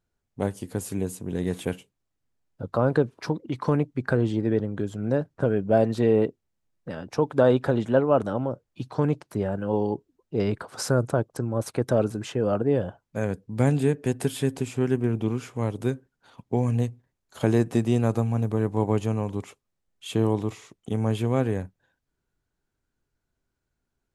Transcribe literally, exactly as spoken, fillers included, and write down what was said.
Belki Casillas'ı bile geçer. Ya kanka çok ikonik bir kaleciydi benim gözümde. Tabii bence yani çok daha iyi kaleciler vardı ama ikonikti yani o e, kafasına taktığı maske tarzı bir şey vardı ya. Evet, bence Petr Cech'te şöyle bir duruş vardı. O hani kale dediğin adam hani böyle babacan olur, şey olur imajı var ya.